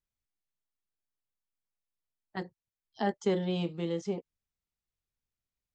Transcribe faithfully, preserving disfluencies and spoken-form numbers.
È è terribile, sì.